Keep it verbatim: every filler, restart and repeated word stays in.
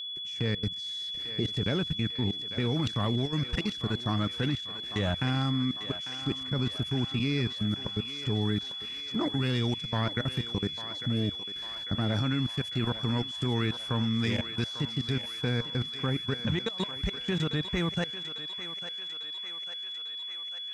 It's, uh, it's it's developing. It'll be almost like War and Peace by the time I've finished. Yeah. Um, which, which covers the forty years and the stories. It's not really autobiographical. It's, it's more about one hundred fifty rock and roll stories from the yeah. the cities of uh, of Great Britain. Have you got a lot of pictures, or did people take?